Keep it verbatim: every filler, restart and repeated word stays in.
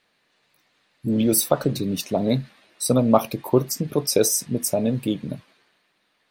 Julius fackelte nicht lange, sondern machte kurzen Prozess mit seinem Gegner.